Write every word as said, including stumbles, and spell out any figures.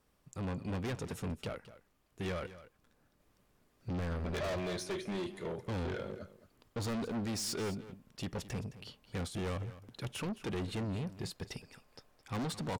Man, man vet att det funkar. Det gör det. Men, Men det är andningsteknik och... Ja. Och sen en viss uh, typ av tänk. Jag, jag tror inte det är genetiskt betingat. Han måste bara